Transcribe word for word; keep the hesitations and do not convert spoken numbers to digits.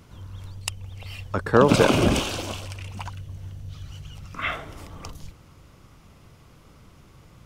A curl tip.